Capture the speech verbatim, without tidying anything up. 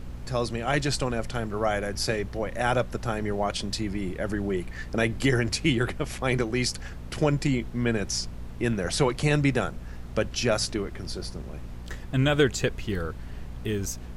tells me I just don't have time to ride, I'd say, boy, add up the time you're watching T V every week, and I guarantee you're going to find at least twenty minutes in there. So it can be done, but just do it consistently. Another tip here is